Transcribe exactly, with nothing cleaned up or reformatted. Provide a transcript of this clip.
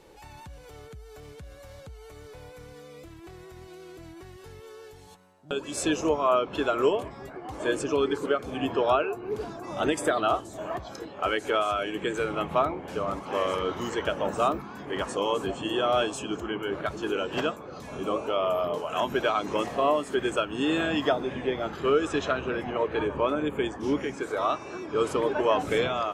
Du séjour à pied dans l'eau, c'est un séjour de découverte du littoral en externat avec euh, une quinzaine d'enfants qui ont entre douze et quatorze ans, des garçons, des filles, issus de tous les quartiers de la ville. Et donc euh, voilà, on fait des rencontres, on se fait des amis, ils gardent du lien entre eux, ils s'échangent les numéros de téléphone, les Facebook, et cetera. Et on se retrouve après. Euh,